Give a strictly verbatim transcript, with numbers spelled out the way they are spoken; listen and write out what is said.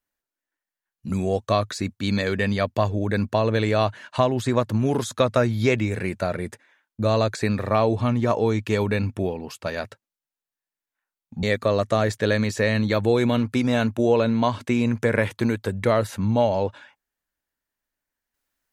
Nuo kaksi pimeyden ja pahuuden palvelijaa halusivat murskata jediritarit, galaksin rauhan ja oikeuden puolustajat. Miekalla taistelemiseen ja voiman pimeän puolen mahtiin perehtynyt Darth Maul